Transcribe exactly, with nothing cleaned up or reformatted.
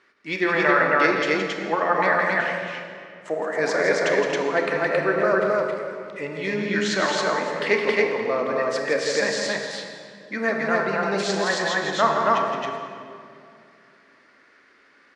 either in our engagement or our marriage. For as I have told you, I can never love you, and you yourself are incapable of love in its best sense. You have not even the slightest knowledge of